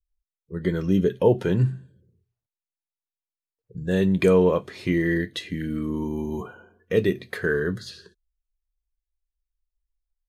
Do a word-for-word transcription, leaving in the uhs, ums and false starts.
we're going to leave it open. Then go up here to edit curves.